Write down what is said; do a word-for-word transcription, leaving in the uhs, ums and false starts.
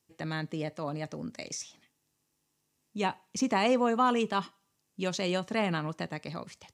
tietoon ja tunteisiin. Ja sitä ei voi valita, jos ei ole treenannut tätä kehoyhteyttä.